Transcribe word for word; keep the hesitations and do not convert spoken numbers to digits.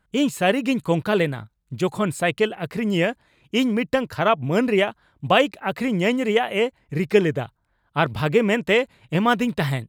ᱤᱧ ᱥᱟᱹᱨᱤᱜᱮᱧ ᱠᱚᱝᱠᱟᱞ ᱮᱱᱟ ᱡᱚᱠᱷᱚᱱ ᱥᱟᱭᱠᱮᱞ ᱟᱹᱠᱷᱨᱤᱧᱤᱭᱟᱹ ᱤᱧ ᱢᱤᱫᱴᱟᱝ ᱠᱷᱟᱨᱟᱯ ᱢᱟᱹᱱ ᱨᱮᱭᱟᱜ ᱵᱟᱭᱤᱠ ᱟᱹᱠᱷᱨᱤᱧᱟᱹᱧ ᱨᱮᱭᱟᱜ ᱮ ᱨᱤᱠᱟᱹ ᱞᱮᱫᱟ ᱟᱨ ᱵᱷᱟᱜᱮ ᱢᱮᱱᱛᱮᱭ ᱮᱢᱟᱫᱤᱧ ᱛᱟᱦᱮᱸᱫ ᱾